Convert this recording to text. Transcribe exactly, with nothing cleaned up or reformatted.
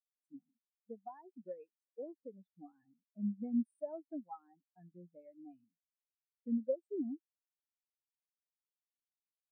divide grapes or finished wine, and then sells the wine under their name. The négociant